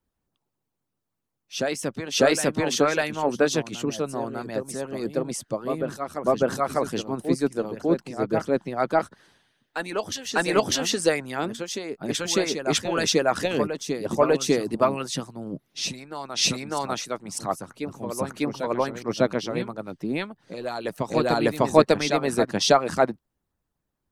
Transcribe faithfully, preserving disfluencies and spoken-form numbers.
שי ספיר שואל האם העובדה שהקישור שלנו העונה מייצר יותר מספרים, בא בהכרח על חשבון פיזיות ורקות, כי זה בהחלט נראה כך. אני לא חושב שזה העניין, אני חושב שיש פה אולי שאלה אחרת, יכול להיות שדיברנו על זה שאנחנו שינינו עונה שיטת משחק, אנחנו משחקים כבר לא עם שלושה קשרים הגנתיים, אלא לפחות תמיד עם איזה קשר אחד